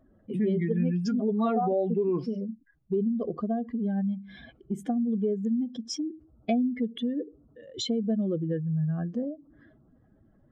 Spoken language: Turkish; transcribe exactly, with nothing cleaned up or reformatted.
Tüm gününüzü bunlar doldurur. Ki, benim de o kadar yani İstanbul'u gezdirmek için en kötü şey ben olabilirdim herhalde.